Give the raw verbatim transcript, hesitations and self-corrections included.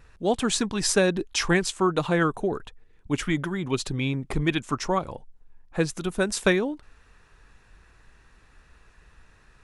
Walter simply said, transferred to higher court, which we agreed was to mean committed for trial. Has the defense failed?